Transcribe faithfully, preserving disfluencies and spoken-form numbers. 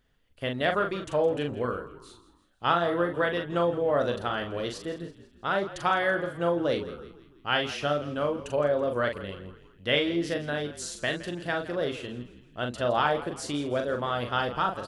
can never be told in words. I regretted no more the time wasted. I tired of no labor. I shunned no toil of reckoning, days and nights spent in calculation, until I could see whether my hypothesis